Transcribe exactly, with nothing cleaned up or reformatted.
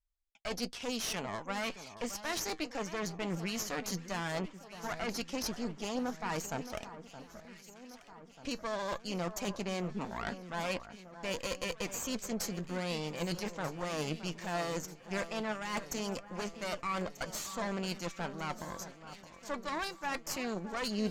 educational, right? Especially because there's been research done for education. If you gamify something, people, you know, take it in more, right? They, it, it seeps into the brain in a different way because they're interacting with it on so many different levels. So going back to what you